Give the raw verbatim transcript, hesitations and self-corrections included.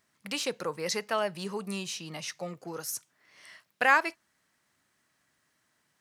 když je pro věřitele výhodnější než konkurz. Právě